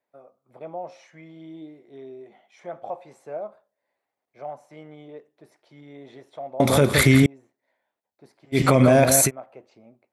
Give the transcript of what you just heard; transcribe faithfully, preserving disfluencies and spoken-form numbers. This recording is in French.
Euh, vraiment, je suis, euh, je suis un professeur. J'enseigne tout ce qui est gestion d'entreprise, tout ce qui est commerce et marketing.